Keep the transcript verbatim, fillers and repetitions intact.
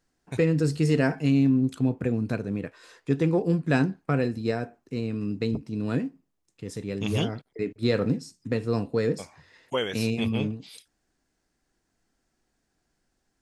Pero entonces quisiera em, como preguntarte, mira, yo tengo un plan para el día em, veintinueve, que sería el Ujú. día de viernes, perdón, jueves. Ah, jueves. Ujú. em,